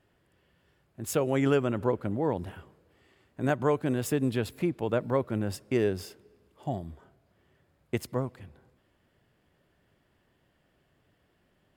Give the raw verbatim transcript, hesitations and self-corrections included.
And so we live in a broken world now. And that brokenness isn't just people. That brokenness is home. It's broken.